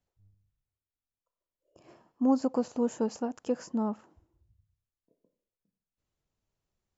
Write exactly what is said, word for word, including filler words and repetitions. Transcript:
музыку слушаю сладких снов